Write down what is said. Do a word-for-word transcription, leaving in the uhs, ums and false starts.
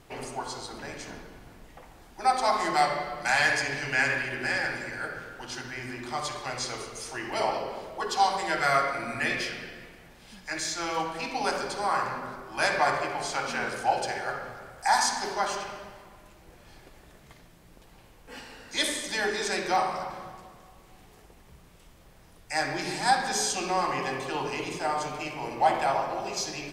the forces of nature. We're not talking about man's inhumanity to man here, which would be the consequence of free will. We're talking about nature. And so people at the time, led by people such as Voltaire, asked the question, if there is a God, and we had this tsunami that killed eighty thousand people and wiped out a holy city